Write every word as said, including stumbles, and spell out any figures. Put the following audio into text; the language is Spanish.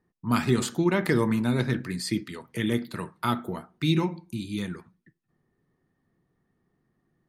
Magia oscura que domina desde el principio: Electro, Aqua, Pyro y Hielo.